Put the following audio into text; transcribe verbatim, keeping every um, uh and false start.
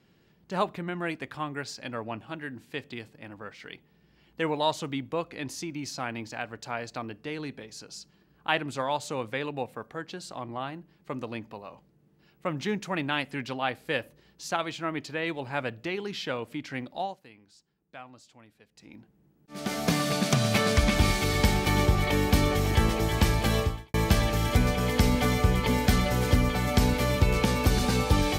to help commemorate the Congress and our one hundred fiftieth anniversary. There will also be book and C D signings advertised on a daily basis. Items are also available for purchase online from the link below. From June twenty-ninth through July fifth, Salvation Army Today will have a daily show featuring all things Boundless twenty fifteen.